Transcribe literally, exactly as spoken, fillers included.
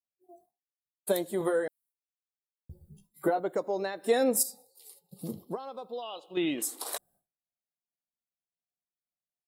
Thank you very much. Grab a couple napkins. Round of applause, please.